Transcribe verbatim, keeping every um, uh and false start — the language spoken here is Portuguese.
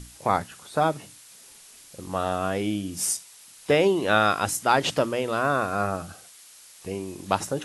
aquático, sabe? Mas tem a, a cidade também lá, a, tem bastante